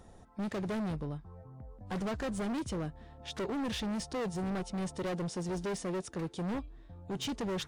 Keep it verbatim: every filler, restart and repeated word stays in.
Никогда не было. Адвокат заметила, что умерший не стоит занимать место рядом со звездой советского кино, учитывая, что